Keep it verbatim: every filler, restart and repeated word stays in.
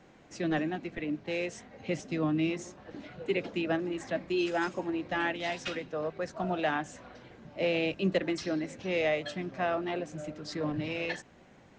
accionar en las diferentes gestiones directiva, administrativa, comunitaria y sobre todo pues como las eh, intervenciones que ha hecho en cada una de las instituciones